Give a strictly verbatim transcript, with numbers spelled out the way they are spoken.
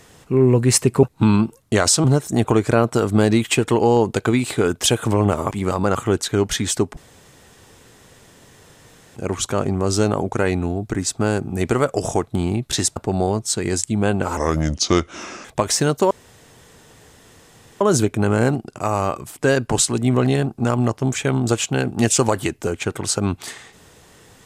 logistikou. Hmm, já jsem hned několikrát v médiích četl o takových třech vlnách. Býváme na chvilického přístupu. Ruská invaze na Ukrajinu, prý jsme nejprve ochotní přispět pomoc, jezdíme na hranice. Pak si na to ale zvykneme a v té poslední vlně nám na tom všem začne něco vadit. Četl jsem